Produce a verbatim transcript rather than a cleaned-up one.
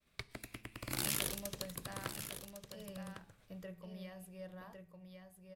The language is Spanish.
hasta como toda esta, hasta como toda esta, entre comillas, guerra, entre comillas, guerra.